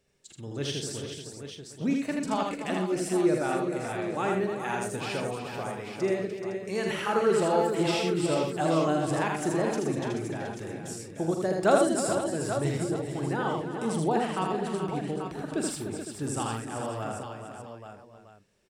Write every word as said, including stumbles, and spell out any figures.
Maliciously. We can talk endlessly about A I alignment, as the show on Friday did, and how to resolve issues of L L Ms accidentally doing bad things. But what that doesn't solve, as many will point out, is what happens when people purposefully design L L Ms.